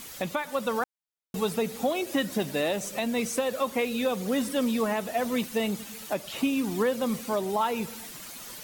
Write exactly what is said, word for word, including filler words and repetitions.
In fact, what the rabbis did was they pointed to this and they said, okay, you have wisdom, you have everything, a key rhythm for life.